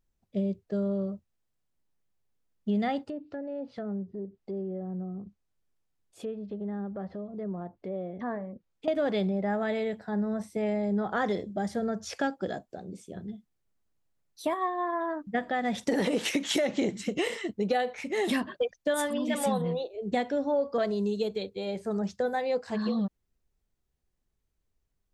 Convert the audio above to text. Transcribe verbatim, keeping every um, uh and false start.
えっと、ユナイテッドネーションズっていうあの、政治的な場所でもあって、はい。テロで狙われる可能性のある場所の近くだったんですよね。いやー、だから人が引き上げて、逆、いや、人はみんなもうに逆方向に逃げてて、その人波をかき、